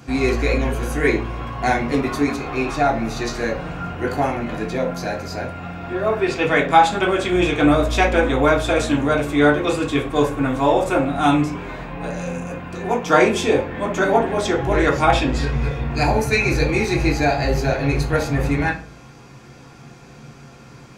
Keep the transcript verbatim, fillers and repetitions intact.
Years getting on for three, um, in between each album is just a requirement of the job, sad to say. You're obviously very passionate about your music, and I've checked out your website and read a few articles that you've both been involved in. And uh, what drives you? What, dri what what's your what are your passions? The, the, the whole thing is that music is, a, is a, an expression of humanity.